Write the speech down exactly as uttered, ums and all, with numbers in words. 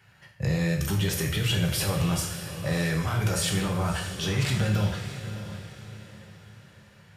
dwudziestej pierwszej napisała do nas Magda z Śmielowa, że jeśli będą